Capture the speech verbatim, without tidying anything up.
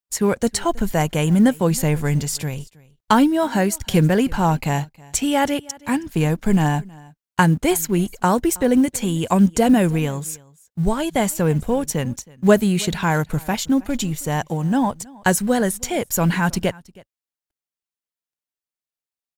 who are at the top of their game in the voiceover industry. I'm your host, Kimberly Parker, tea addict and VOpreneur. And this week, I'll be spilling the tea on demo reels, why they're so important, whether you should hire a professional producer or not, as well as tips on how to get